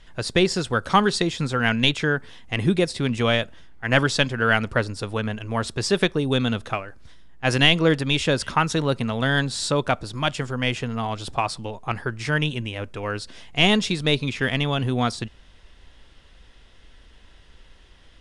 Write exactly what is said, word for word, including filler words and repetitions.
of spaces where conversations around nature and who gets to enjoy it are never centered around the presence of women, and more specifically, women of color. As an angler, Demisha is constantly looking to learn, soak up as much information and knowledge as possible on her journey in the outdoors, and she's making sure anyone who wants to